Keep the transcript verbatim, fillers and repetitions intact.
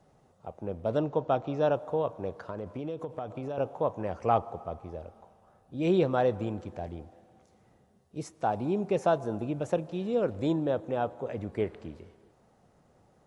अपने बदन को पाकीज़ा रखो, अपने खाने पीने को पाकीज़ा रखो, अपने अखलाक को पाकीज़ा रखो। यही हमारे दीन की तालीम है। इस तालीम के साथ ज़िंदगी बसर कीजिए और दीन में अपने आप को एजुकेट कीजिए।